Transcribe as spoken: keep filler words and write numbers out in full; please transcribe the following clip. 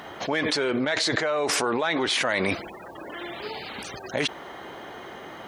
went to Mexico for language training. They